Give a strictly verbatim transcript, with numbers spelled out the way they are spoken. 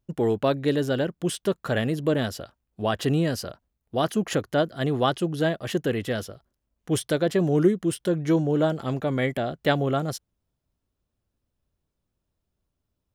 पळोवपाक गेलें जाल्यार पुस्तक खऱ्यांनीच बरें आसा, वाचनीय आसा, वाचूंक शकतात आनी वाचूंक जाय अशे तरेचें आसा. पुस्तकाचें मोलूय पुस्तक ज्यो मोलान आमकां मेळटा त्या मोलान आसना.